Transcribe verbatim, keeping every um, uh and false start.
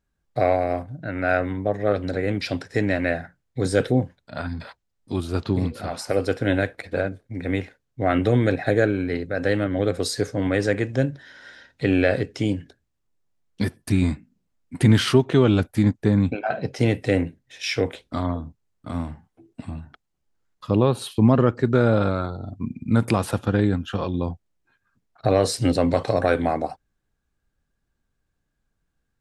اه انا مرة كنا راجعين بشنطتين نعناع والزيتون. آه، والزيتون صح. عصارة زيتون هناك كده جميل. وعندهم الحاجة اللي يبقى دايما موجودة في الصيف ومميزة جدا، ال- التين. التين. التين الشوكي ولا التين التاني؟ لا، التين التاني مش الشوكي. اه. اه. اه. خلاص في مرة كده نطلع سفرية ان شاء الله. خلاص نظبطها قريب مع بعض.